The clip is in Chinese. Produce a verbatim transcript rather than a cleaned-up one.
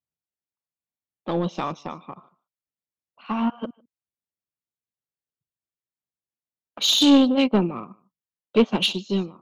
等我想想哈，他是那个吗？悲惨世界吗？